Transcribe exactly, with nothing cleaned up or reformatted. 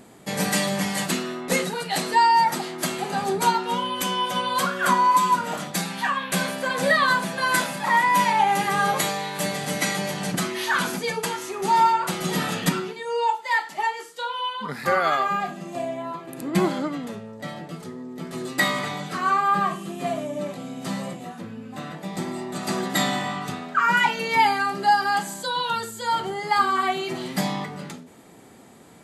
Between the dirt and the rubble, I must have lost myself. I see what you are, and I'm knocking you off that pedestal. Yeah.